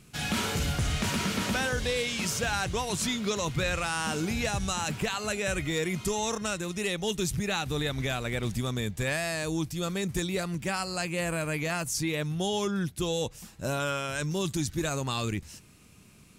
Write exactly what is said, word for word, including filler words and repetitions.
Better Days, nuovo singolo per Liam Gallagher che ritorna, devo dire molto ispirato Liam Gallagher ultimamente, eh? ultimamente Liam Gallagher ragazzi è molto, eh, è molto ispirato Mauri.